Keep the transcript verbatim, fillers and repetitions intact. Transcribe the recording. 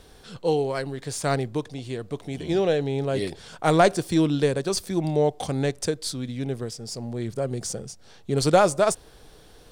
oh, I'm Rick Asani, book me here, book me there. You know what I mean? Like, yeah. I like to feel led. I just feel more connected to the universe in some way, if that makes sense. You know, so that's that's